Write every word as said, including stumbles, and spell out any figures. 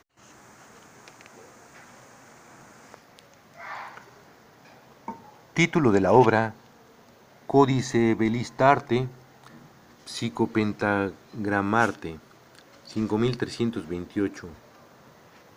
Título de la obra: Códice Belistarte, Psicopentagramarte, cinco mil trescientos veintiocho.